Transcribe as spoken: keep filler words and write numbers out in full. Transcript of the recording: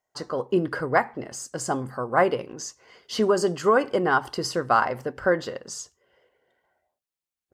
incorrectness of some of her writings, she was adroit enough to survive the purges.